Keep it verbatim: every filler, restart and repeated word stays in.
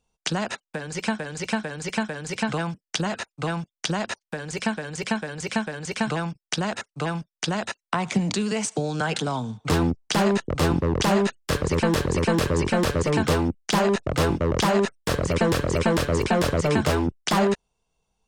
clap, bonesica, bonesica, bonesica, bonesica, boom, clap, boom, clap, bonesica, bonesica, bonesica, bonesica, boom, clap, boom, clap. I can do this all night long. Boom, clap, boom, clap, bonesica, bonesica, bonesica, bonesica, boom, clap, boom, clap, bonesica, bonesica, bonesica, bonesica, boom, clap.